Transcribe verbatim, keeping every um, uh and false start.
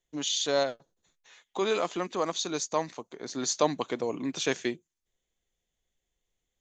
مش كل الافلام تبقى نفس الاسطمبة الاسطمبة كده، ولا انت شايف ايه؟